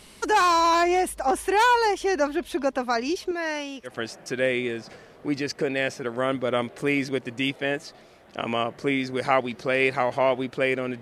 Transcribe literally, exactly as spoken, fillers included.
Woda jest ostra, ale się dobrze przygotowaliśmy. I... Today is we just couldn't answer the run, but I'm pleased with the defense. I'm uh, pleased with how we played, how hard we played on the